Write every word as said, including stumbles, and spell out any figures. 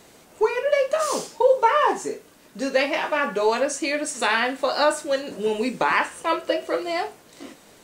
Where do they go? Who buys it? Do they have our daughters here to sign for us when, when we buy something from them?